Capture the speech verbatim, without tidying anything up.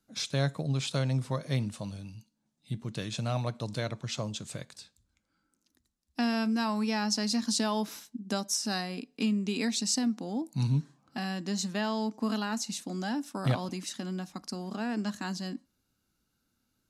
sterke ondersteuning voor één van hun hypothese, namelijk dat derde persoonseffect. Uh, nou ja, zij zeggen zelf dat zij in die eerste sample mm-hmm. uh, dus wel correlaties vonden voor ja. al die verschillende factoren. En dan gaan ze